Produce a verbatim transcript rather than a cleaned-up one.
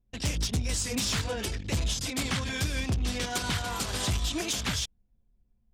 Geç niye seni şımarık değişti mi bu dünya? Çekmiş